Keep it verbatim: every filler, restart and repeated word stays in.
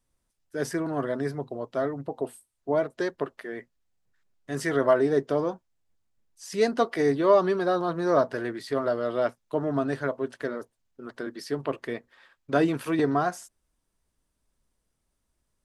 es decir, un organismo como tal, un poco fuerte, porque en sí revalida y todo. Siento que yo, a mí me da más miedo la televisión, la verdad, cómo maneja la política de la, de la televisión, porque de ahí influye más